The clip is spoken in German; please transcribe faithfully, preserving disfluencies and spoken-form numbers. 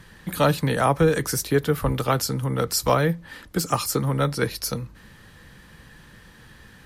Königreich Neapel existierte von dreizehnhundertzwei bis achtzehnhundertsechzehn.